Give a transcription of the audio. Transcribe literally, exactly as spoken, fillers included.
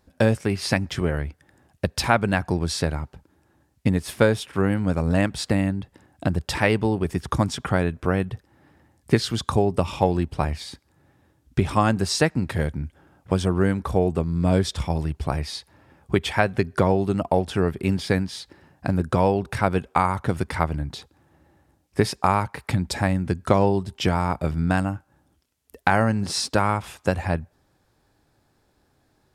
earthly sanctuary, a tabernacle was set up. In its first room were the lampstand and the table with its consecrated bread. This was called the holy place. Behind the second curtain was a room called the most holy place, which had the golden altar of incense and the gold-covered ark of the covenant. This ark contained the gold jar of manna, Aaron's staff that had